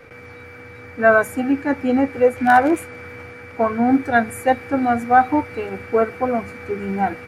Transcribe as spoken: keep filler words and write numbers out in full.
La basílica tiene tres naves con un transepto más bajo que el cuerpo longitudinal.